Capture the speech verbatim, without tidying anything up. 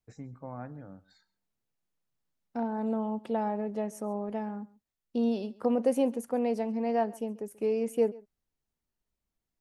Cinco años. Ah, no, claro, ya es hora. ¿Y cómo te sientes con ella en general? ¿Sientes que sí es